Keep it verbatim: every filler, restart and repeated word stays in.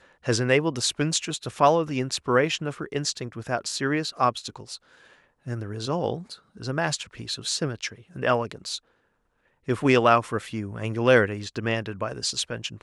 has enabled the spinstress to follow the inspiration of her instinct without serious obstacles, and the result is a masterpiece of symmetry and elegance, if we allow for a few angularities demanded by the suspension